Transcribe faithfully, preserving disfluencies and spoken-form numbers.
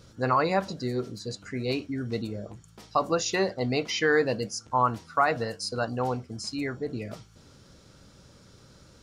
Then all you have to do is just create your video, publish it, and make sure that it's on private so that no one can see your video.